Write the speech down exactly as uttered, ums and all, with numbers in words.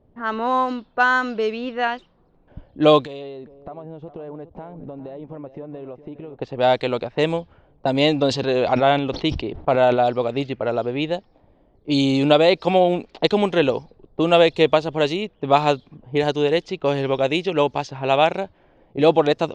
Jamón, pan, bebidas. Lo que estamos haciendo nosotros es un stand donde hay información de los ciclos, que se vea qué es lo que hacemos, también donde se harán los tickets para la, el bocadillo y para la bebida, y una vez como un, es como un reloj. Tú una vez que pasas por allí, te vas a giras a tu derecha y coges el bocadillo, luego pasas a la barra, y luego por esta